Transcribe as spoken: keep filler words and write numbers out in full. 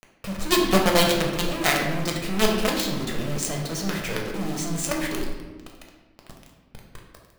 Considering the population of the island and communication between the centre is a matter of ease and safety.